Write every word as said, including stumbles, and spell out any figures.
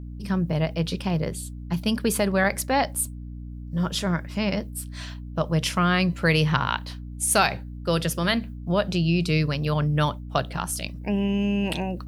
become better educators. I think we said we're experts. Not sure it fits, but we're trying pretty hard. So, gorgeous woman, what do you do when you're not podcasting? Mm,